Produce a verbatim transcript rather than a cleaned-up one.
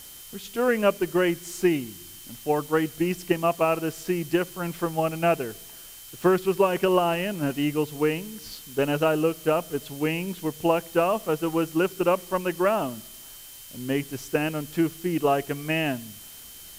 We're stirring up the great sea. And four great beasts came up out of the sea, different from one another. The first was like a lion, and had eagle's wings. Then as I looked up, its wings were plucked off as it was lifted up from the ground, and made to stand on two feet like a man.